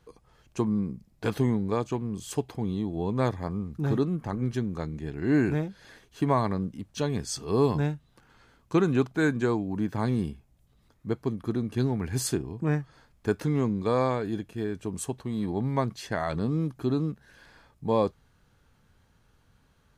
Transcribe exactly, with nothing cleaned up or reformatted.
좀 대통령과 좀 소통이 원활한 네. 그런 당정 관계를 네. 희망하는 입장에서 네. 그런 역대 이제 우리 당이 몇 번 그런 경험을 했어요. 네. 대통령과 이렇게 좀 소통이 원만치 않은 그런 뭐